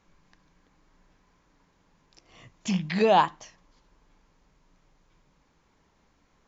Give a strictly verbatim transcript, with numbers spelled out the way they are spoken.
ты гад